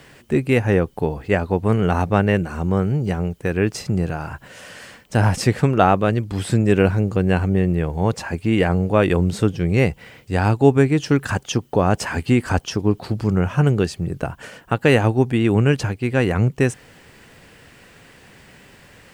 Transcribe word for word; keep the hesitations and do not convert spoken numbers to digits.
뜨게 하였고 야곱은 라반의 남은 양떼를 치니라. 자, 지금 라반이 무슨 일을 한 거냐 하면요, 자기 양과 염소 중에 야곱에게 줄 가축과 자기 가축을 구분을 하는 것입니다. 아까 야곱이 오늘 자기가 양떼